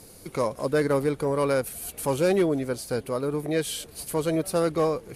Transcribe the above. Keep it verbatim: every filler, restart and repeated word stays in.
Tylko odegrał wielką rolę w tworzeniu uniwersytetu, ale również w stworzeniu całego